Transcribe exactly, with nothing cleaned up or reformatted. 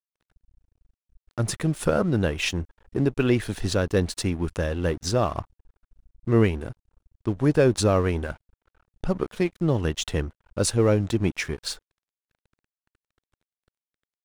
and to confirm the nation in the belief of his identity with their late Tsar, Marina, the widowed Tsarina, publicly acknowledged him as her own Demetrius.